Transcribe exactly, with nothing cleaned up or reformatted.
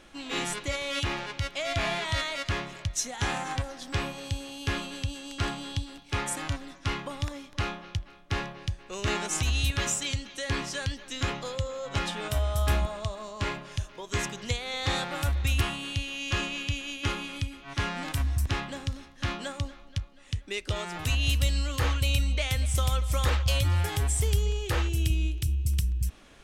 Mistake, yeah, challenge me, son boy, with a serious intention to overthrow. Well, this could never be. No, no, no, because we've been ruling dancehall from infancy.